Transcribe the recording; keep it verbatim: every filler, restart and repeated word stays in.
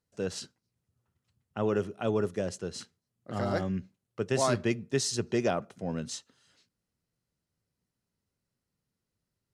this. I would have I would have guessed this. Okay. Um, but this Why? is a big this is a big outperformance.